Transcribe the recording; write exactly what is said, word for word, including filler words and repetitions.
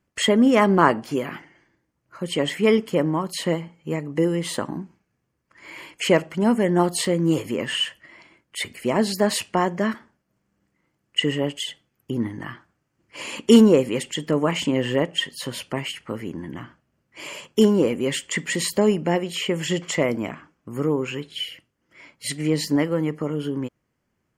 Przemija magia, chociaż wielkie moce, jak były, są. W sierpniowe noce nie wiesz, czy gwiazda spada, czy rzecz inna. I nie wiesz, czy to właśnie rzecz, co spaść powinna. I nie wiesz, czy przystoi bawić się w życzenia, wróżyć z gwiezdnego nieporozumienia.